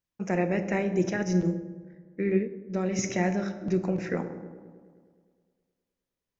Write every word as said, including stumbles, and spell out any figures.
Quant à la bataille des Cardinaux, le dans l'escadre de Conflans.